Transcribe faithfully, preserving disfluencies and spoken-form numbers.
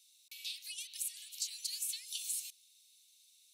Every episode of JoJo's Circus.